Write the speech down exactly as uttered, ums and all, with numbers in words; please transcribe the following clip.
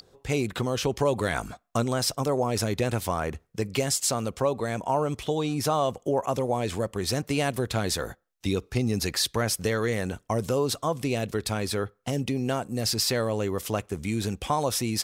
Paid commercial program. Unless otherwise identified, the guests on the program are employees of or otherwise represent the advertiser. The opinions expressed therein are those of the advertiser and do not necessarily reflect the views and policies